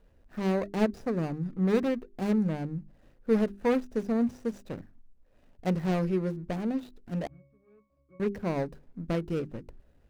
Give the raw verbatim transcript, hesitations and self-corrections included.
how Absalom murdered Amnon, who had forced his own sister, and how he was banished and afterwards recalled by David.